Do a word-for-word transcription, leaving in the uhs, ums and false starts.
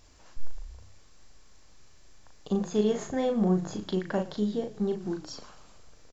интересные мультики какие нибудь